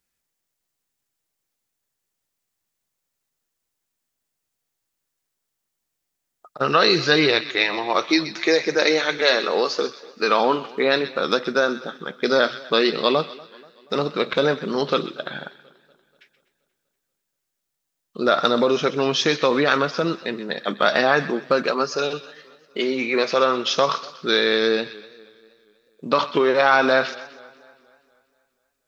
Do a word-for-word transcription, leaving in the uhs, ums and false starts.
أنا رأيي زيك يعني ما هو أكيد كده كده أي حاجة لو وصلت للعنف يعني فده كده أنت إحنا كده في طريق غلط. أنا كنت بتكلم في النقطة ال- لا أنا برضو شايف إنه مش شيء طبيعي مثلا إن أبقى قاعد وفجأة مثلا يجي مثلا شخص آه، ضغطه يعلى